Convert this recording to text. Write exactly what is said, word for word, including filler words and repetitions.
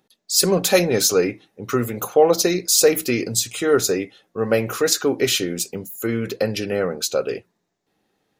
Simultaneously, improving quality, safety and security remain critical issues in food engineering study.